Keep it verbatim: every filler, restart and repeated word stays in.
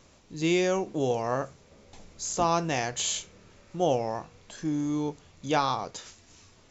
there were so much more to yet.